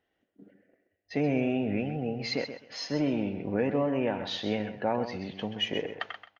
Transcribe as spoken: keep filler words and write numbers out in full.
经营云林县私立维多利亚实验高级中学。